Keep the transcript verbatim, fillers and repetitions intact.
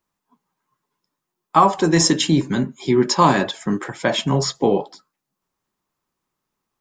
After this achievement he retired from professional sport.